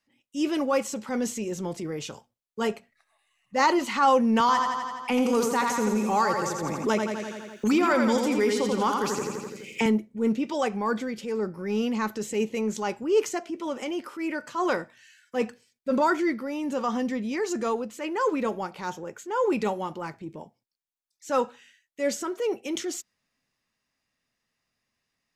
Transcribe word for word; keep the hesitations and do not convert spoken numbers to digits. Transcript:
even white supremacy is multiracial. Like, that is how not Anglo-Saxon we are at this point. Like, we are a multiracial democracy. And when people like Marjorie Taylor Greene have to say things like, we accept people of any creed or color, like the Marjorie Greenes of one hundred years ago would say, no, we don't want Catholics. No, we don't want Black people. So there's something interesting